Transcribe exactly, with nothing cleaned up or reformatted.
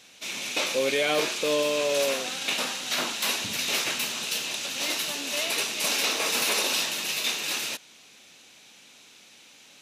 ഒരു auto